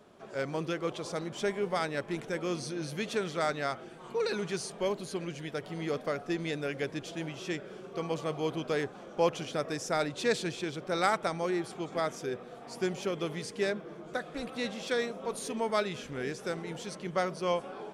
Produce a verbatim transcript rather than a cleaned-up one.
mądrego czasami przegrywania, pięknego zwyciężania. W ogóle ludzie z sportu są ludźmi takimi otwartymi, energetycznymi. Dzisiaj to można było tutaj poczuć na tej sali. Cieszę się, że te lata mojej współpracy z tym środowiskiem tak pięknie dzisiaj podsumowaliśmy. Jestem im wszystkim bardzo